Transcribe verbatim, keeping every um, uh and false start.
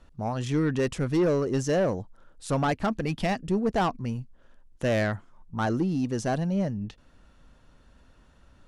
Monsieur de Treville is ill, so my company can't do without me. There, my leave is at an end."